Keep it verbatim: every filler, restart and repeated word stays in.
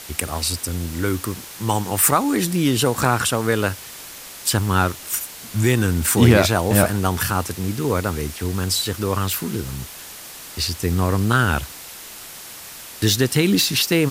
Zeker als het een leuke man of vrouw is die je zo graag zou willen, zeg maar, winnen voor ja, jezelf. Ja. En dan gaat het niet door. Dan weet je hoe mensen zich doorgaans voelen. Dan is het enorm naar. Dus dit hele systeem